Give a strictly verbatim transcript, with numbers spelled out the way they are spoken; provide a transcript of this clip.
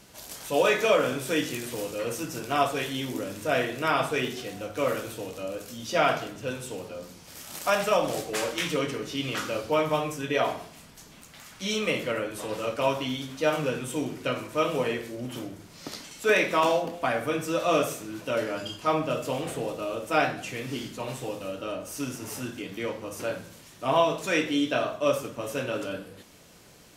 所谓个人税前所得，是指纳税义务人在纳税前的个人所得，以下简称所得。按照某国一九九七年的官方资料，依每个人所得高低，将人数等分为五组，最高百分之二十的人，他们的总所得占全体总所得的四十四点六 percent， 然后最低的二十 percent 的人，